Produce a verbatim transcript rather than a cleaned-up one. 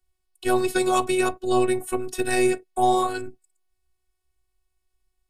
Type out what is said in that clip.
The only thing I'll be uploading from today on